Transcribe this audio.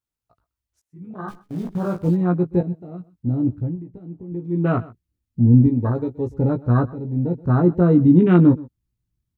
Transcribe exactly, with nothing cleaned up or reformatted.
Cinema ಈ ತರ ಕೊನೆ ಆಗುತ್ತೆ ಅಂತ ನಾನು ಖಂಡಿತ ಅನ್ಕೊಂಡಿರ್ಲಿಲ್ಲ. ಮುಂದಿನ ಭಾಗಕ್ಕೋಸ್ಕರ ಕಾತರದಿಂದ ಕಾಯ್ತಾ ಇದ್ದೀನಿ ನಾನು.